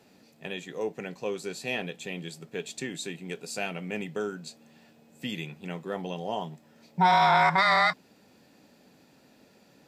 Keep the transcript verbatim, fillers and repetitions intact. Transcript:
And as you open and close this hand, it changes the pitch too, so you can get the sound of many birds feeding, you know, grumbling along.